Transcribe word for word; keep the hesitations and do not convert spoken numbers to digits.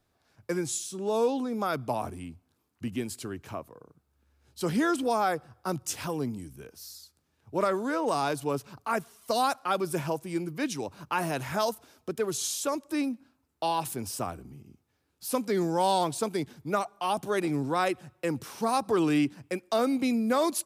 And then slowly my body begins to recover. So here's why I'm telling you this. What I realized was I thought I was a healthy individual. I had health, but there was something off inside of me. Something wrong, something not operating right and properly, and unbeknownst